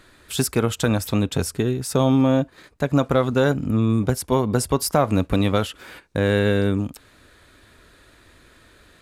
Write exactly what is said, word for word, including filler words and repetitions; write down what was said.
Wszystkie roszczenia strony czeskiej są tak naprawdę bezpo, bezpodstawne, ponieważ